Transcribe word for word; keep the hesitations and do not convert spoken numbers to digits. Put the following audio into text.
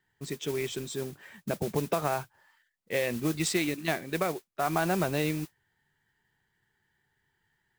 situations yung napupunta ka. And would you say, yun nga, di ba, tama naman na yung